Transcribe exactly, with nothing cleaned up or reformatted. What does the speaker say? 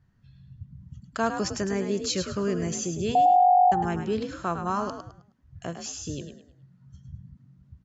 Как установить чехлы на сиденье автомобиль Haval эф си?